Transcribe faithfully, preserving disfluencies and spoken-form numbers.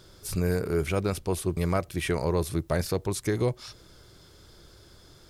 W żaden sposób nie martwi się o rozwój państwa polskiego.